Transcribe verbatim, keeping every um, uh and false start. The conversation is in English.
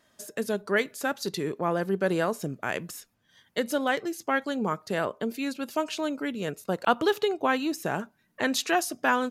is a great substitute while everybody else imbibes. It's a lightly sparkling mocktail infused with functional ingredients like uplifting guayusa and stress-balancing